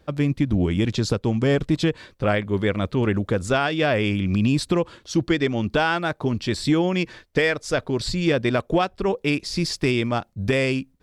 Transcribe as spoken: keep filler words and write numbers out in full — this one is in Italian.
ventidue. Ieri c'è stato un vertice tra il governatore Luca Zaia e il ministro su Pedemontana, concessioni, terza corsia della quattro e sistema dei